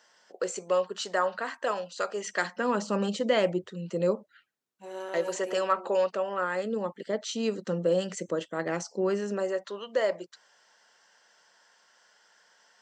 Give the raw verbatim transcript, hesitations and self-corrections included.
esse banco te dá um cartão, só que esse cartão é somente débito, entendeu? Aí Ah, você tem uma entendi. conta online, um aplicativo também, que você pode pagar as coisas, mas é tudo débito.